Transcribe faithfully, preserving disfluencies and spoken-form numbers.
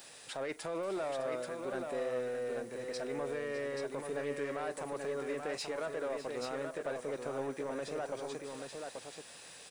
Sabéis todos, lo, ¿sabéis todo durante, durante que salimos de el confinamiento y demás, estamos teniendo dientes de sierra, pero afortunadamente parece que estos dos últimos meses la cosa se...